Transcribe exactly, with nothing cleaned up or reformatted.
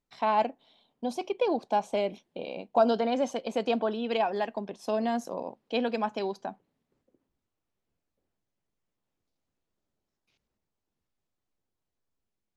jar. No sé qué te gusta hacer eh, cuando tenés ese, ese tiempo libre, hablar con personas o qué es lo que más te gusta.